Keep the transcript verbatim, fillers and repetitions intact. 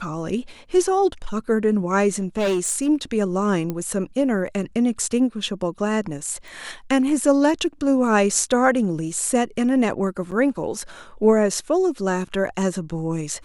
Polly. His old puckered and wizened face seemed to be aligned with some inner and inextinguishable gladness, and his electric blue eyes, startlingly set in a network of wrinkles, were as full of laughter as a boy's.